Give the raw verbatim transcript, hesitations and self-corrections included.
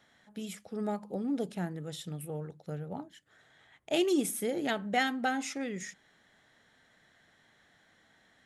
Bir iş kurmak, onun da kendi başına zorlukları var. En iyisi, ya ben ben şöyle düşünüyorum.